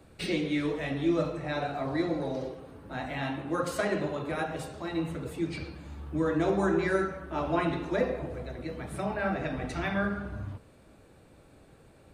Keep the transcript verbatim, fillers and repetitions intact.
You and you have had a, a real role, uh, and we're excited about what God is planning for the future. We're nowhere near uh, wanting to quit. Oh, I got to get my phone out. I have my timer.